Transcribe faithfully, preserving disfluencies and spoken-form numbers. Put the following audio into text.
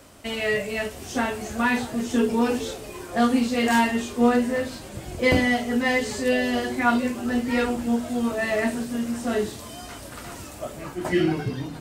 É, é puxar-nos mais puxadores, aligeirar as coisas, é, mas é, realmente manter um pouco é, essas tradições.